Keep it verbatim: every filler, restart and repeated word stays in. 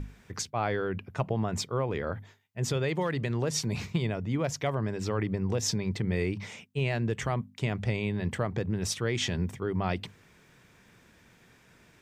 expired a couple months earlier. And so they've already been listening. You know, the U S government has already been listening to me and the Trump campaign and Trump administration through my